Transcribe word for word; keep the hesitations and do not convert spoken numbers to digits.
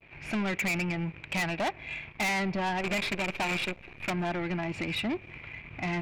similar training in Canada, and uh, I actually got a fellowship from that organization. And